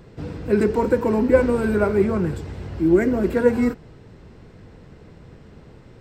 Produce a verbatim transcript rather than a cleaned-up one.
el deporte colombiano desde las regiones. Y bueno, hay que seguir